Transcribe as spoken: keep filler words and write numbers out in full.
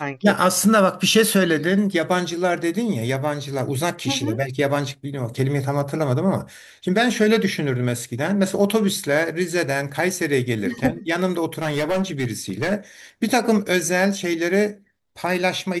Ya sanki. aslında bak bir şey söyledin. Yabancılar dedin ya, yabancılar, uzak Hı kişiler. hı. Belki yabancı bilmiyorum. Kelimeyi tam hatırlamadım ama. Şimdi ben şöyle düşünürdüm eskiden. Mesela otobüsle Rize'den Kayseri'ye gelirken yanımda oturan yabancı birisiyle bir takım özel şeyleri paylaşma